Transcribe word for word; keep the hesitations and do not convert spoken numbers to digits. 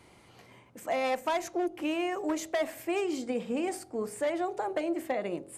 é, faz com que os perfis de risco sejam também diferentes.